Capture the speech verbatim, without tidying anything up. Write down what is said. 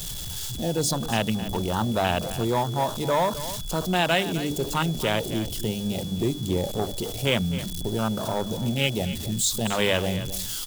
är det som är din programvärd, för jag har idag tagit med dig i lite tankar kring bygge och hem på grund av min egen husrenovering.